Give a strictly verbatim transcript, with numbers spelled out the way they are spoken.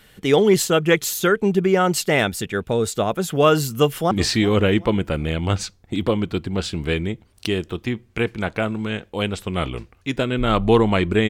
The only subject certain to be on stamps at your post office was the flag. Μισή ώρα είπαμε τα νέα μας, είπαμε το τι μας συμβαίνει και το τι πρέπει να κάνουμε ο ένας τον άλλον. Ήταν ένα borrow my brain